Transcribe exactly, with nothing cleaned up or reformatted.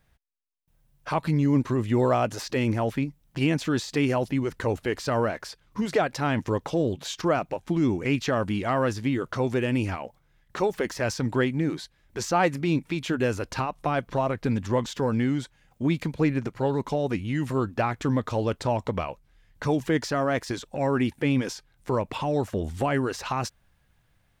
How can you improve your odds of staying healthy? The answer is stay healthy with Cofix R X. Who's got time for a cold, strep, a flu, H R V, R S V, or COVID anyhow? Cofix has some great news. Besides being featured as a top five product in the drugstore news, we completed the protocol that you've heard Doctor McCullough talk about. Cofix R X is already famous for a powerful virus hostile